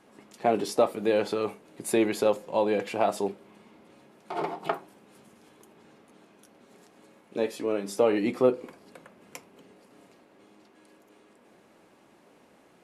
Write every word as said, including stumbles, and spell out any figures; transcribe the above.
kind of just stuff it there so you can save yourself all the extra hassle. Next, you want to install your E-clip.